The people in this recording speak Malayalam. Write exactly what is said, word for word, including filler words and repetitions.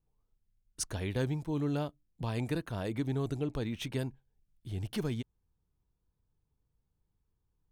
സ്കൈഡൈവിംഗ് പോലുള്ള ഭയങ്കര കായികവിനോദങ്ങൾ പരീക്ഷിക്കാൻ എനിക്ക് വയ്യ.